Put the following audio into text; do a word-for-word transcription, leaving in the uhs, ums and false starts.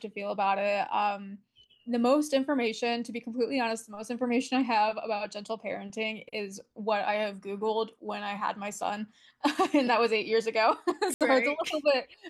to feel about it. Um, the most information, to be completely honest, the most information I have about gentle parenting is what I have Googled when I had my son, and that was eight years ago. So right. It's a little bit